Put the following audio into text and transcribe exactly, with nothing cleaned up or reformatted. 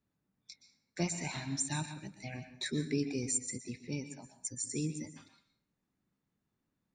West Ham suffered their two biggest defeats of the season.